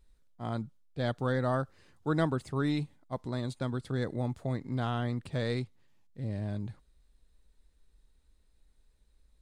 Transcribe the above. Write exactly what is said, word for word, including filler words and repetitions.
on D A P Radar. We're number three. Upland's number three at one point nine K. And